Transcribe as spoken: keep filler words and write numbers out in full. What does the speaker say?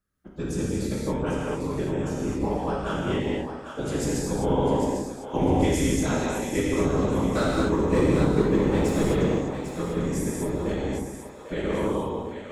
Te sientes que compras producciones y ropa también. Entonces es como, como que si sales de pronto con tanto por delante de una experiencia, esto que diste por delante. Pero